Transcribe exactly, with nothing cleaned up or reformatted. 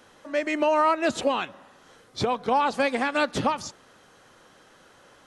Maybe more on this one. So Gosvick having a tough